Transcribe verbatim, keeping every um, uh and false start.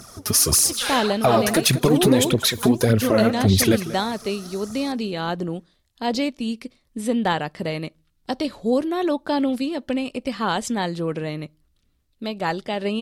А така че първото нещо, психотерапевт помислете. ਸ਼ਹੀਦਾਂ ਅਤੇ ਯੋਧਿਆਂ ਦੀ ਯਾਦ ਨੂੰ ਅਜੇ ਤੀਕ ਜ਼ਿੰਦਾ ਰੱਖ ਰਹੇ ਨੇ ਅਤੇ ਹੋਰਨਾਂ ਲੋਕਾਂ ਨੂੰ ਵੀ ਆਪਣੇ ਇਤਿਹਾਸ ਨਾਲ ਜੋੜ ਰਹੇ ਨੇ। ਮੈਂ ਗੱਲ ਕਰ ਰਹੀ